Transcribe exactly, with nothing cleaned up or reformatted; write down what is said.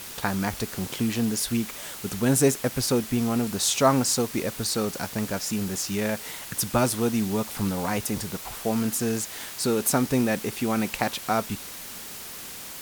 climactic conclusion this week, with Wednesday's episode being one of the strongest Sophie episodes I think I've seen this year. It's buzzworthy work from the writing to the performances, so it's something that if you want to catch up, you